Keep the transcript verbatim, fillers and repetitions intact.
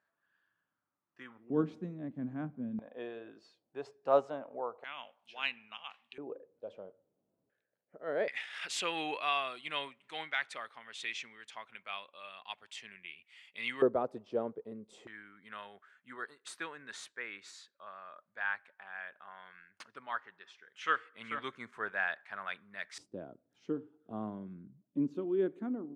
The worst thing that can happen is this doesn't work out. Sure. Why not do it? That's right. All right. So, uh, you know, going back to our conversation, we were talking about uh, opportunity, and you were about to jump into, you know, you were still in the space uh, back at um, the Market District. Sure. And sure. You're looking for that kind of like next step. Sure. Um, and so we had kind of